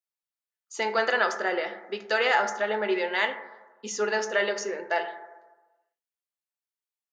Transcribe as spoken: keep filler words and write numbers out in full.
Se encuentra en Australia: Victoria, Australia Meridional y sur de Australia Occidental.